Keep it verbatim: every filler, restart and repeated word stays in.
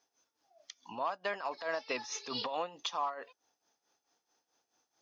Modern alternatives to bone char